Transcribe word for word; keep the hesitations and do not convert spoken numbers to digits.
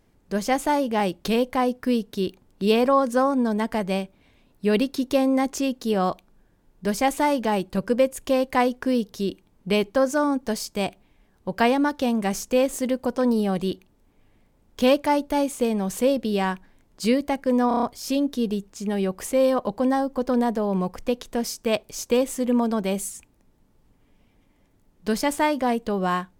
土砂災害警戒区域イエローゾーンの中で、より危険な地域を土砂災害特別警戒区域レッドゾーンとして岡山県が指定することにより、警戒体制の整備や住宅の新規立地の抑制を行うことなどを目的として指定するものです。土砂災害とは、